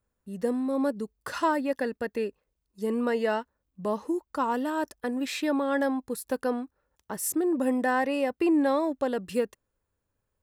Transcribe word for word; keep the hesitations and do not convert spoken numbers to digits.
इदं मम दुःखाय कल्पते यन्मया बहुकालात् अन्विष्यमाणं पुस्तकम् अस्मिन् भण्डारे अपि न उपलभ्यते।